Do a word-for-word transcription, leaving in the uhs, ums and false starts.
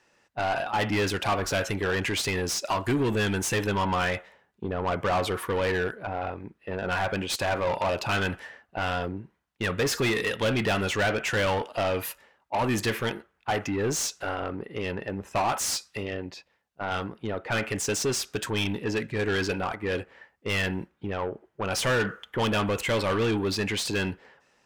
uh, ideas or topics I think are interesting is I'll Google them and save them on my, you know, my browser for later. Um, and, and I happen just to have a, a lot of time. And, um, you know, basically it led me down this rabbit trail of all these different ideas um, and, and thoughts and, um, you know, kind of consensus between is it good or is it not good. And, you know, when I started going down both trails, I really was interested in